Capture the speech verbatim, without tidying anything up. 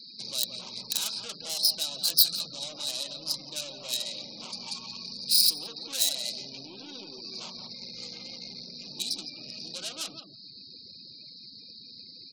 But after a boss battle takes a couple of my items, no way. Shortbread, ooh. These, whatever.